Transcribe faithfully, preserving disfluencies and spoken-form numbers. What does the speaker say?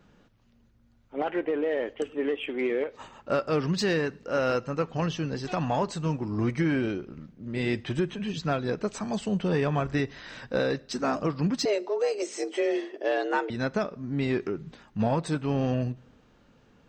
아마도 될래 저들래 쉬비요 어 rum제 어 단다 권수는 이제 다 마오츠동 루규 미 두두 튼튼지날이야 다 참마송토에 야마르데 어 지다 rum제 고객이 신주 남이나다 미 마오츠동